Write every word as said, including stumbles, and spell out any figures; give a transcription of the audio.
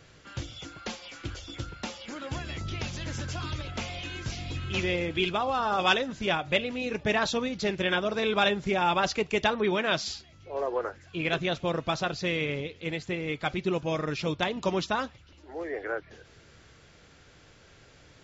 Y de Bilbao a Valencia, Velimir Perasovic, entrenador del Valencia Basket. ¿Qué tal? Muy buenas. Hola, buenas. Y gracias por pasarse en este capítulo por Showtime. ¿Cómo está? Muy bien, gracias.